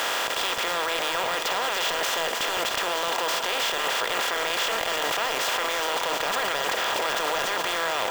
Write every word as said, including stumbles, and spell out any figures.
Keep your radio or television set tuned to a local station for information and advice from your local government or the Weather Bureau.